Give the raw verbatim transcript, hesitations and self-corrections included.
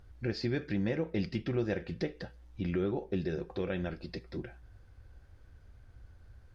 Recibe primero el título de arquitecta y luego el de doctora en arquitectura.